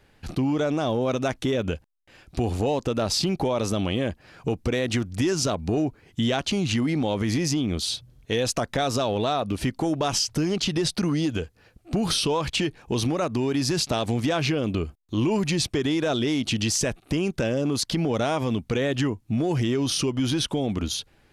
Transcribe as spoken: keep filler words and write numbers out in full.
Abertura na hora da queda. Por volta das cinco horas da manhã, o prédio desabou e atingiu imóveis vizinhos. Esta casa ao lado ficou bastante destruída. Por sorte, os moradores estavam viajando. Lourdes Pereira Leite, de setenta anos, que morava no prédio, morreu sob os escombros.